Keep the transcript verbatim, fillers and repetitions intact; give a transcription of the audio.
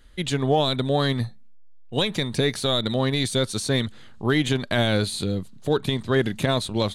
Region one, Des Moines Lincoln takes on Des Moines East. That's the same region as uh, fourteenth rated Council Bluffs